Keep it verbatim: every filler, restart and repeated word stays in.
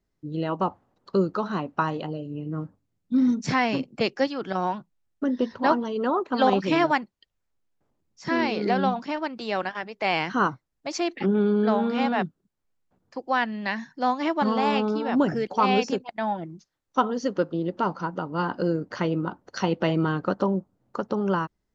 นี้แล้วแบบเออก็หายไปอะไรอย่างเงี้ยเนาะอืมใช่มันเด็กก็หยุดร้องมันเป็นเพแล้วราะอะไรเนาะทำไมร้องถึงแบบแค่วันอืใช่แล้วร้องมแค่วันเดียวนะคะพี่แต่ค่ะไม่ใช่อืร้องแค่แบบมทุกวันนะร้องแค่อ๋อวันแรกที่แบบเหมือนคืนแรกที่ความรู้สึก มานอนความรู้สึกแบบนี้หรือเปล่าคะแบบว่าเออใครมาใครไปมาก็ต้องก็ต้องลา